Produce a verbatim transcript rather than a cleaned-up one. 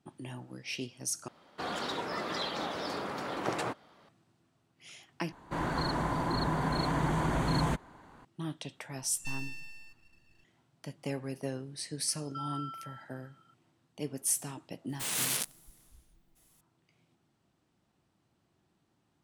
I don't know where she has gone. I not to trust them, that there were those who so longed for her they would stop at nothing.